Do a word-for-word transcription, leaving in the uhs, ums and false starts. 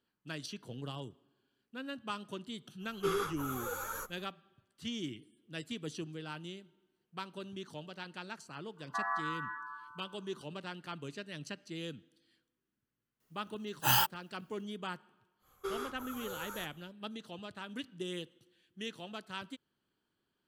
ในชีวิตของเรานั้นนั้นบางคนที่นั่งอยู่นะครับที่ในที่ประชุมเวลานี้บางคนมีของประทานการรักษาโรคอย่างชัดเจนบางคนมีของประทานการเผยชัดอย่างชัดเจนบางคนมีของประทานการปรนนิบัติของประทานไม่มีหลายแบบนะมันมีของประทานฤทธิ์เดชมีของประทานที่